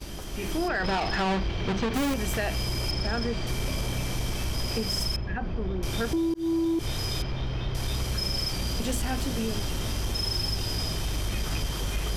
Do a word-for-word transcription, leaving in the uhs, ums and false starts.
before about how it's okay to set boundaries. It's absolutely perfect. You just have to be